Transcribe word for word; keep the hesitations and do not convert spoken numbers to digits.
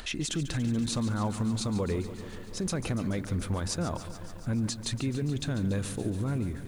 She is to obtain them somehow from somebody, since I cannot make them for myself, and to give in return their full value.